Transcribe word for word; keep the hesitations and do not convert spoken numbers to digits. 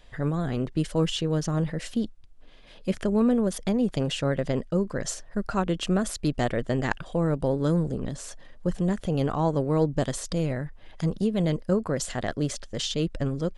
her mind before she was on her feet. If the woman was anything short of an ogress, her cottage must be better than that horrible loneliness, with nothing in all the world but a stair, and even an ogress had at least the shape and look